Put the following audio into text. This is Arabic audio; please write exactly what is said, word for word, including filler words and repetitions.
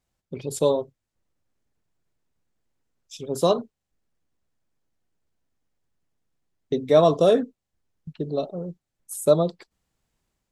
الحصان. مش الحصان. الجمل طيب. أكيد لأ. السمك.